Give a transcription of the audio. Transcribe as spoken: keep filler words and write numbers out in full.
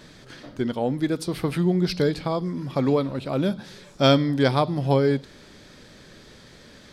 den Raum wieder zur Verfügung gestellt haben. Hallo an euch alle. Ähm, wir haben heute